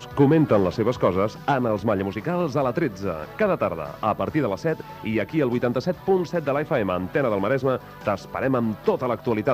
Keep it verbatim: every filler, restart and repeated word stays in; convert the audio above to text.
Comenten les seves coses en els Mallamusicals a la tretze, cada tarda, a partir de les set, i aquí al vuitanta-set punt set de la F M, Antena del Maresme, t'esperem amb tota l'actualitat